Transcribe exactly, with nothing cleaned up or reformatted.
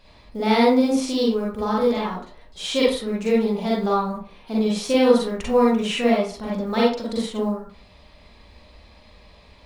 Land and sea were blotted out, ships were driven headlong, and their sails were torn to shreds by the might of the storm.